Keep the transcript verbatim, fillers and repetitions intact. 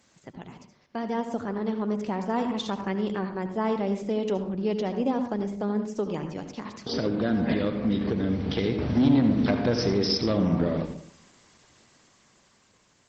سپارد. بعد از سخنان حامد کرزی، اشرف غنی احمدزی رئیس جمهوری جدید افغانستان سوگند یاد کرد. سوگند یاد میکنم که دین مقدس اسلام را